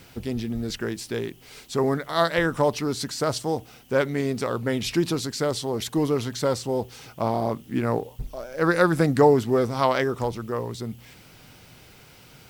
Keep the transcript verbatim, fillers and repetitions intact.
engine in this great state. So when our agriculture is successful, that means our main streets are successful, our schools are successful. Uh, you know, every, everything goes with how agriculture goes. And